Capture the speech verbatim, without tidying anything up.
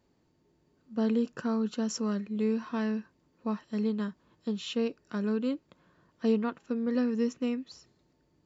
Balli Kaur Jaswal, Lui Hah Wah Elena and Sheik Alau'ddin are you not familiar with these names?